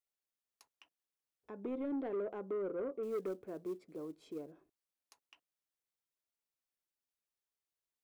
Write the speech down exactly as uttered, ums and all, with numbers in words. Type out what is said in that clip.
Abiriyo ndalo aboro iyudo prabich gi auchiel.